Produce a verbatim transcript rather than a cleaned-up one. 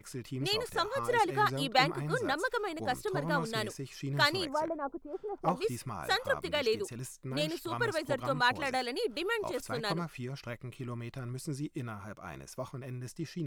నేను సంవత్సరాలుగా ఈ బ్యాంకుకు నమ్మకమైన కస్టమర్గా ఉన్నాను, కానీ వాళ్ళు నాకు చేసిన సర్వీస్ సంతృప్తిగా లేదు. నేను సూపర్వైజర్తో మాట్లాడాలని డిమాండ్ చేస్తున్నాను.